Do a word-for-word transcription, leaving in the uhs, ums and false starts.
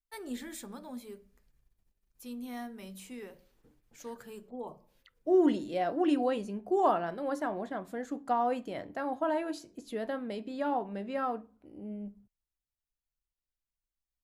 那你是什么东西今天没去，说可以过？物理，物理我已经过了，那我想我想分数高一点，但我后来又觉得没必要，没必要，嗯，